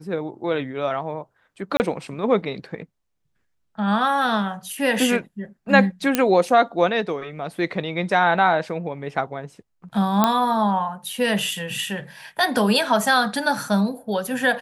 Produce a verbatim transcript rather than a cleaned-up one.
且为了娱乐，然后就各种什么都会给你推。啊，确就是实是，那嗯，就是我刷国内抖音嘛，所以肯定跟加拿大的生活没啥关系。哦，确实是，但抖音好像真的很火，就是